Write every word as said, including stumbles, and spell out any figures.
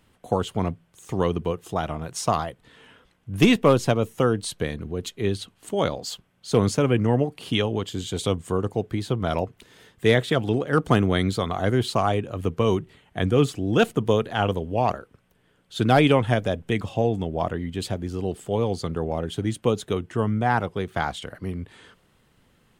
of course, want to throw the boat flat on its side. These boats have a third spin, which is foils. So instead of a normal keel, which is just a vertical piece of metal, they actually have little airplane wings on either side of the boat, and those lift the boat out of the water. So now you don't have that big hole in the water. You just have these little foils underwater. So these boats go dramatically faster. I mean,